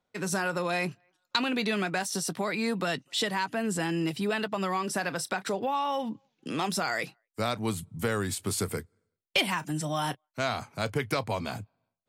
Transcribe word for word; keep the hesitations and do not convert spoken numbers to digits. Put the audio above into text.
Get this out of the way. I'm going to be doing my best to support you, but shit happens, and if you end up on the wrong side of a spectral wall, I'm sorry. That was very specific. It happens a lot. Ah, I picked up on that.